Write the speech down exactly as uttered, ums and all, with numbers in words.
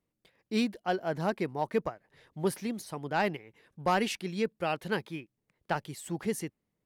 ईद अल अधा के मौके पर मुस्लिम समुदाय ने बारिश के लिए प्रार्थना की ताकि सूखे से